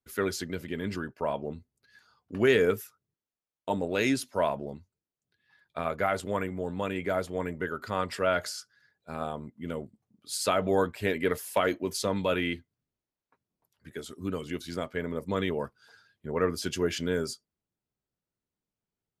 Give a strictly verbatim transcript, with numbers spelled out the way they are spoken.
fairly significant injury problem with a malaise problem. Uh, guys wanting more money, guys wanting bigger contracts. Um, you know, Cyborg can't get a fight with somebody because who knows, U F C's not paying him enough money, or, you know, whatever the situation is.